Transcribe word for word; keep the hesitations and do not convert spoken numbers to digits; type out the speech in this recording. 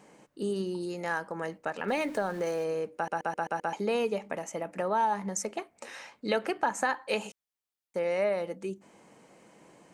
y nada, como el Parlamento, donde pasan pa, pa, pa, leyes para ser aprobadas, no sé qué. Lo que pasa es que ser